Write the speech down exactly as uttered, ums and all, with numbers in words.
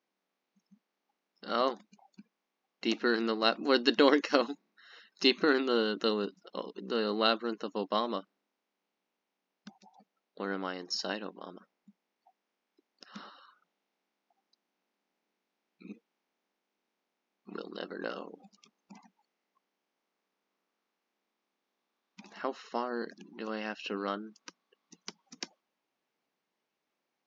Oh. Deeper in the lab. Where'd the door go? Deeper in the, the, oh, the labyrinth of Obama. Or am I inside Obama? We'll never know. How far do I have to run?